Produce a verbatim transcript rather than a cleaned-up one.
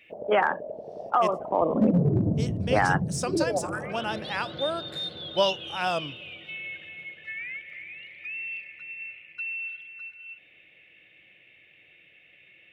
Yeah. Oh, it, totally. It makes yeah. it, sometimes yeah. when I'm at work, well, um,